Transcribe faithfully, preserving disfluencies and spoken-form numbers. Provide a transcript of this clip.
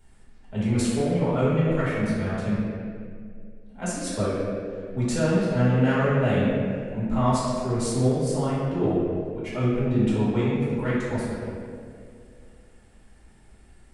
and you must form your own impressions about him." As he spoke, we turned down a narrow lane and passed through a small side door which opened into a wing of the great hospital.